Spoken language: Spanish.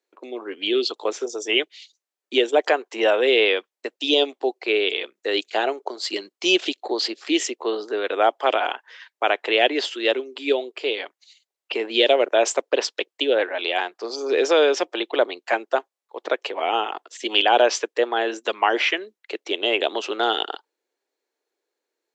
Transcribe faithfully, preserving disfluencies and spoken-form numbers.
como reviews o cosas así, y es la cantidad de, de tiempo que dedicaron con científicos y físicos de verdad para, para crear y estudiar un guión que, que diera, ¿verdad?, esta perspectiva de realidad. Entonces esa, esa película me encanta. Otra que va similar a este tema es The Martian, que tiene, digamos, una,